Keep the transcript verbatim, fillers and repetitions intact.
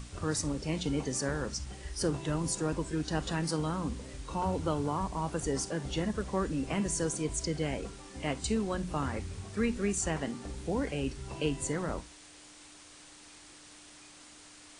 personal attention it deserves. So don't struggle through tough times alone. Call the law offices of Jennifer Courtney and Associates today at two one five, three three seven, four eight eight zero.